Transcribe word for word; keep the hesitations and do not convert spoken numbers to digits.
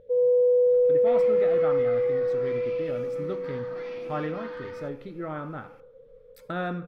But if Arsenal get Aubameyang, I think that's a really good deal, and it's looking highly likely. So keep your eye on that. Um,